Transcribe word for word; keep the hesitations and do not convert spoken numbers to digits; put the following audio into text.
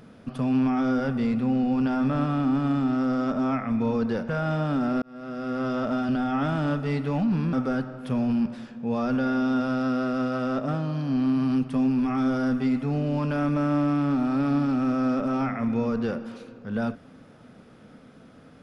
أنتم عابدون ما أعبد لا أنا عابد ما عبدتم ولا أنتم عابدون ما أعبد لكم